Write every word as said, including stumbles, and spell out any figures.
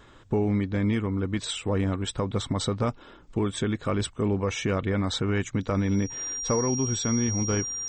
ბოუმიდენი, რომლებიც სვაიანრის თავდასხმასა და პოლიციელი ქალის მკვლელობაში არიან ასევე ეჭვმიტანილნი. სავარაუდოდ ისინი უნდა